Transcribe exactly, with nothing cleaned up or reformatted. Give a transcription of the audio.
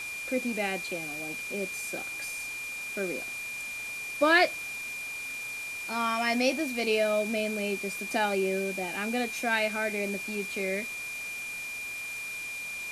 pretty bad channel. Like, it sucks. For real. But, um, I made this video mainly just to tell you that I'm gonna try harder in the future